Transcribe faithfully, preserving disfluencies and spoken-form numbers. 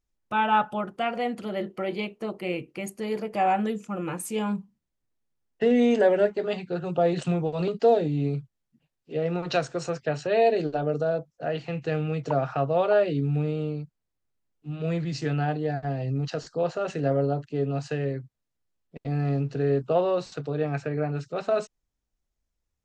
para aportar dentro del proyecto que, que estoy recabando información. Sí, la verdad que México es un país muy bonito y, y hay muchas cosas que hacer y la verdad hay gente muy trabajadora y muy, muy visionaria en muchas cosas y la verdad que no sé, en- entre todos se podrían hacer grandes cosas.